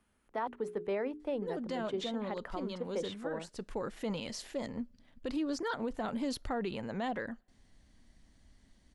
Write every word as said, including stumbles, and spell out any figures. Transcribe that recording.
That was the very thing no that the doubt magician general had come opinion to was fish adverse for. to poor Phineas Finn, but he was not without his party in the matter.